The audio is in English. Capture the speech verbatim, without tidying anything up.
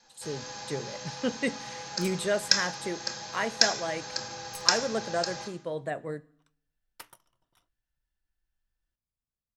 to do it. You just have to I felt like I would look at other people that were